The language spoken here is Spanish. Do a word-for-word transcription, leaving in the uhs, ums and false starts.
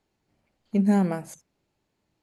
Y nada más.